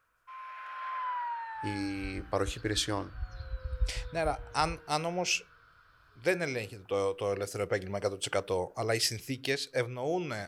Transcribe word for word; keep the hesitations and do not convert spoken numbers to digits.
η παροχή υπηρεσιών. Ναι, αλλά αν, αν όμως δεν ελέγχεται το, το ελεύθερο επάγγελμα εκατό τοις εκατό, αλλά οι συνθήκες ευνοούν